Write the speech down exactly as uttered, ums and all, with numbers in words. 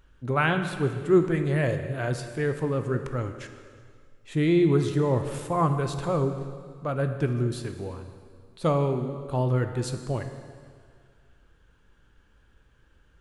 glance with drooping head as fearful of reproach. She was your fondest hope, but a delusive one, so call her disappointment.